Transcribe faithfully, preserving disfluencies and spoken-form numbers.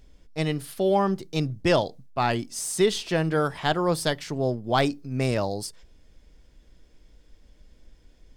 and informed and built by cisgender, heterosexual, white males